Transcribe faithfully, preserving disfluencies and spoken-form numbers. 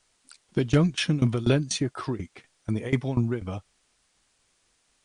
The junction of Valencia Creek and the Avon River.